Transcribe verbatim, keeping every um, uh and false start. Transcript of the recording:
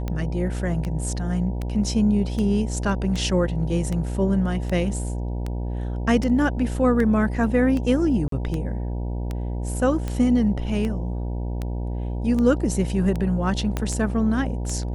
my dear Frankenstein," continued he, stopping short and gazing full in my face, "I did not before remark how very ill you appear. So thin and pale. You look as if you had been watching for several nights.